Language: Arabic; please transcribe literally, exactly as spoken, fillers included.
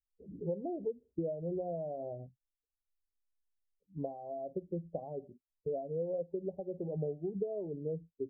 والله بص يعني انا مع فكره عادي، يعني هو كل حاجه تبقى موجوده والناس